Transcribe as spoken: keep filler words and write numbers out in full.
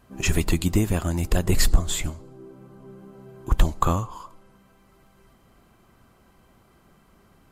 je vais te guider vers un état d'expansion où ton corps